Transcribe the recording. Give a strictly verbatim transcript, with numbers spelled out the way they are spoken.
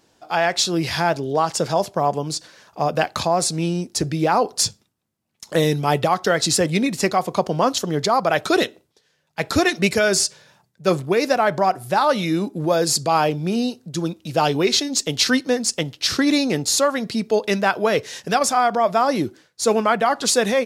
I actually had lots of health problems uh, that caused me to be out. And my doctor actually said, you need to take off a couple months from your job, but I couldn't. I couldn't because the way that I brought value was by me doing evaluations and treatments and treating and serving people in that way. And that was how I brought value. So when my doctor said, hey,